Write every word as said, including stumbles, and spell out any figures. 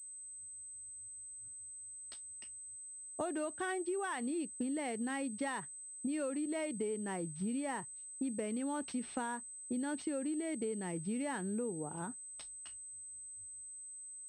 Odò Kainji wà ní ìpínlẹ̀ Niger ní orílẹ̀-èdè Nàìjíríà. Ibẹ̀ ni wọ́n ti fa iná tí orílẹ̀-èdè Nàìjíríà ń lò wá.